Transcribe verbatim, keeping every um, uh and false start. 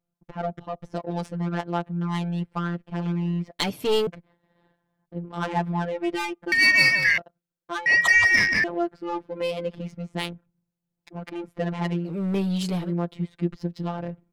Lollipops are also they're at like ninety-five calories. I think I have one every day. That works well for me and it keeps me sane. Okay, instead of having me usually having my two scoops of gelato.